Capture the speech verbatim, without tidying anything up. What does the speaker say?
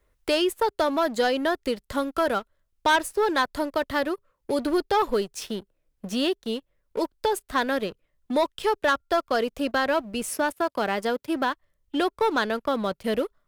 ତେଇଶତମ ଜୈନ ତୀର୍ଥଙ୍କର ପାର୍ଶ୍ୱନାଥଙ୍କଠାରୁ ଉଦ୍ଭୂତ ହୋଇଛି, ଯିଏକି ଉକ୍ତ ସ୍ଥାନରେ ମୋକ୍ଷ ପ୍ରାପ୍ତ କରିଥିବାର ବିଶ୍ୱାସ କରାଯାଉଥିବା ଲୋକମାନଙ୍କ ମଧ୍ୟରୁ